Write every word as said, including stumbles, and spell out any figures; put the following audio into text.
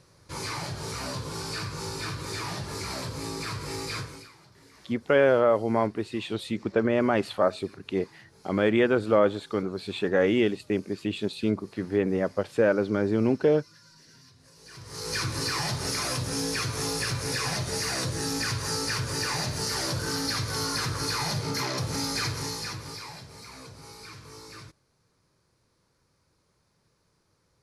Aqui para arrumar um PlayStation cinco também é mais fácil, porque a maioria das lojas, quando você chegar aí, eles têm PlayStation cinco que vendem a parcelas, mas eu nunca...